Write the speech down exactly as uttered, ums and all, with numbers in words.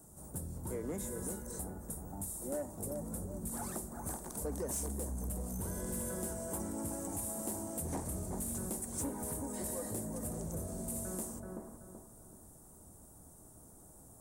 Your initials? Yeah, yeah. Like this. Like this.